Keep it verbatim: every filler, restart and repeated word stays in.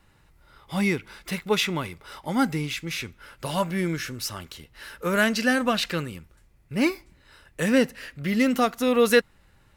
Hayır, tek başımayım ama değişmişim. Daha büyümüşüm sanki. Öğrenciler başkanıyım. Ne? Evet, Bill'in taktığı rozet...